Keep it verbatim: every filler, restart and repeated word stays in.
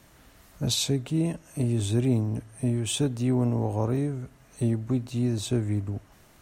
Ass-agi yezrin, yusa-d yiwen n uɣrib, yewwi-d yid-s avilu.